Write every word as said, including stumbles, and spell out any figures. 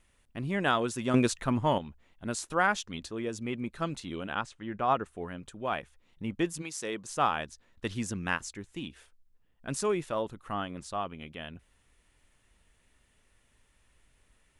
And here now is the youngest come home, and has thrashed me till he has made me come to you and ask for your daughter for him to wife, and he bids me say, besides, that he's a master thief. And so he fell to crying and sobbing again.